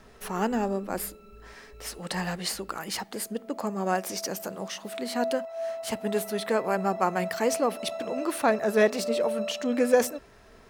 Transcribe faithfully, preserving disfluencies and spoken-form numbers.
erfahren habe, was das Urteil habe ich sogar, ich habe das mitbekommen, aber als ich das dann auch schriftlich hatte, ich habe mir das durchgehört, einmal war mein Kreislauf, ich bin umgefallen, also hätte ich nicht auf dem Stuhl gesessen.